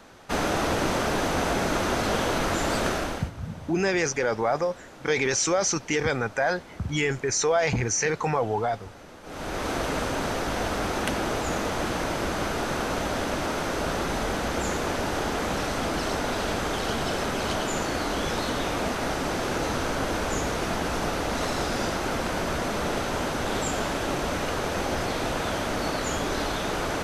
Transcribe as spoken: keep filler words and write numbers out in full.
Una vez graduado, regresó a su tierra natal y empezó a ejercer como abogado.